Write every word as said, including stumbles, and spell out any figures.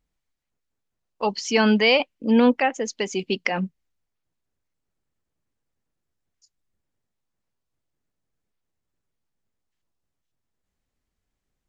Opción D, nunca se especifica.